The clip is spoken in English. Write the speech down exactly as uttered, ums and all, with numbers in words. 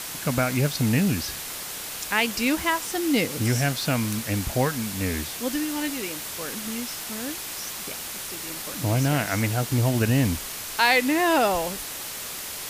How about you have some news? I do have some news. You have some important news. Well, do we want to do the important news first? Yeah, let's do the important Why news Why not? First. I mean, how can you hold it in? I know.